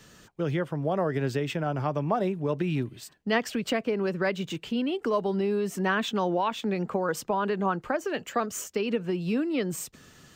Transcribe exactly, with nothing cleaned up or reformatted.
We'll hear from one organization on how the money will be used. Next, we check in with Reggie Cecchini, Global News national Washington correspondent, on President Trump's State of the Union speech.